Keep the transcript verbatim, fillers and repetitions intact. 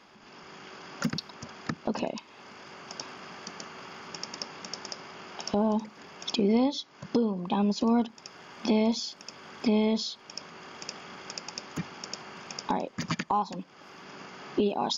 Okay. Uh, do this. Boom. Diamond sword. This. This. Alright. Awesome. We are